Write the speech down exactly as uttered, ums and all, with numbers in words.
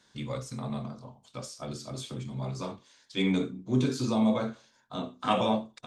lieber als den anderen. Also auch das alles, alles völlig normale Sachen. Deswegen eine gute Zusammenarbeit. Aber